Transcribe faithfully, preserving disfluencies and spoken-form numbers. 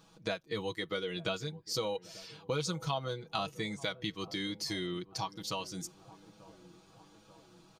that it will get better and it doesn't. So what are some common uh, things that people do to talk themselves in